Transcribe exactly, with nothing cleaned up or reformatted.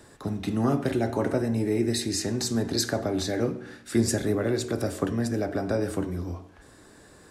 Continua per la corba de nivell de sis-cents metres cap al zero fins a arribar a les plataformes de la planta de formigó.